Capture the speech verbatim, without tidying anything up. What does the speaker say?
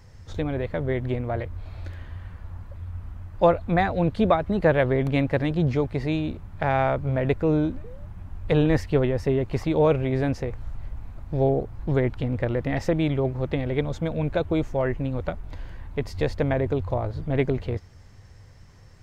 इसलिए मैंने देखा वेट गेन वाले। और मैं उनकी बात नहीं कर रहा वेट गेन करने की जो किसी मेडिकल इलनेस की वजह से या किसी और रीज़न से वो वेट गेन कर लेते हैं, ऐसे भी लोग होते हैं, लेकिन उसमें उनका कोई फॉल्ट नहीं होता, it's just a medical cause, medical case.